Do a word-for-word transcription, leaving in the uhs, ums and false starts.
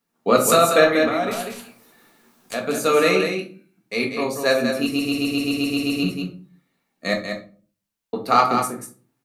What's, What's up, up, everybody? everybody? Episode eight, April seventeenth, and, and topics